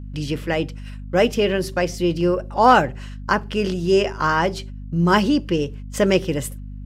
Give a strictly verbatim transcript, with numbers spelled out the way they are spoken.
DJ flight right here on spice radio. और आपके लिए आज माही पे समय की रस्म